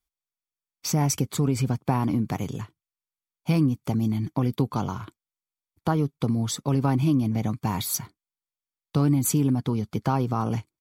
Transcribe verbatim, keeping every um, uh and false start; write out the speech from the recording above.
Sääsket surisivat pään ympärillä. Hengittäminen oli tukalaa. Tajuttomuus oli vain hengenvedon päässä. Toinen silmä tuijotti taivaalle,